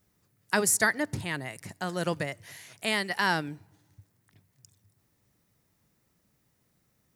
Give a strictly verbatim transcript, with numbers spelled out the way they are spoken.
I was starting to panic a little bit. And um,